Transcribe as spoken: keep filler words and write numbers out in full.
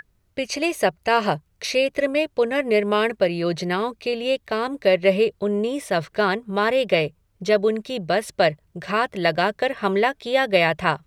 पिछले सप्ताह, क्षेत्र में पुनर्निर्माण परियोजनाओं के लिए काम कर रहे उन्नीस अफ़गान मारे गए, जब उनकी बस पर घात लगाकर हमला किया गया था।